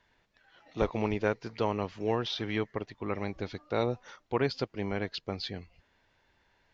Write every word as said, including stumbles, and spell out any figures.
La comunidad de Dawn of War se vio particularmente afectada por esta primera expansión.